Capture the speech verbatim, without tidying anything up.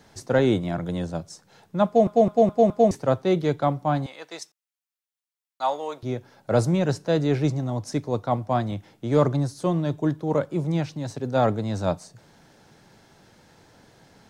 строение организации. Напомню, стратегия компании – это технологии, размеры, стадии жизненного цикла компании, ее организационная культура и внешняя среда организации.